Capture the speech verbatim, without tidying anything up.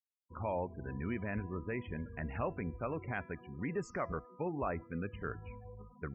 called to the new evangelization and helping fellow Catholics rediscover full life in the Church. The